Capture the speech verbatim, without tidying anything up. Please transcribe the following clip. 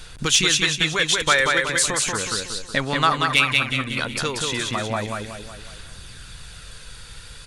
But she has been bewitched by a wicked sorceress, and will not regain her beauty until she is my wife.